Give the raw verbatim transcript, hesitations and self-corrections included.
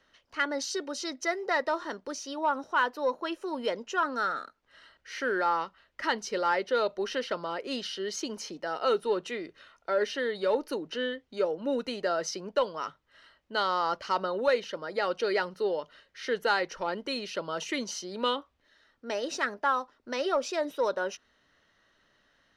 他们是不是真的都很不希望画作恢复原状啊？是啊，看起来这不是什么一时兴起的恶作剧，而是有组织、有目的的行动啊。那他们为什么要这样做？是在传递什么讯息吗？没想到没有线索的